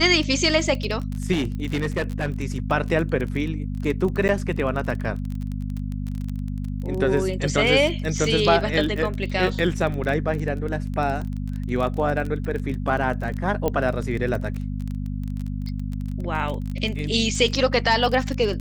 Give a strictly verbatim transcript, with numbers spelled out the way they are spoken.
¿Es difícil el Sekiro? Sí, y tienes que anticiparte al perfil que tú creas que te van a atacar. Entonces, Uy, entonces, entonces, entonces sí, va bastante el, complicado. El, el, el samurái va girando la espada y va cuadrando el perfil para atacar o para recibir el ataque. Wow. En, y Sekiro, ¿qué tal los gráficos,